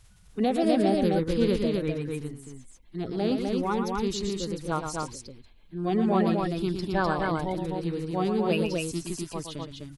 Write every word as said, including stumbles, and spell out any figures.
Whenever they met, they repeated their grievances, and at length Juan's patience was exhausted, and one morning he came to Bella and told her that he was going away to seek his fortune.